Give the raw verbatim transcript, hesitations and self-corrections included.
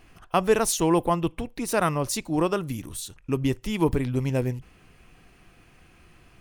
avverrà solo quando tutti saranno al sicuro dal virus. L'obiettivo per il duemilaventi